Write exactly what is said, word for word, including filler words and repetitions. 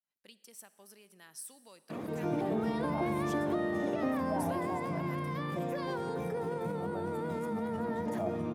Príďte sa pozrieť na súboj troch kamerát.